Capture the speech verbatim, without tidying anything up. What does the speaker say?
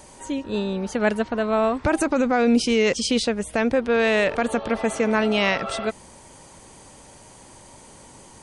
I mi się bardzo podobało. Bardzo podobały mi się dzisiejsze występy, były bardzo profesjonalnie przygotowane.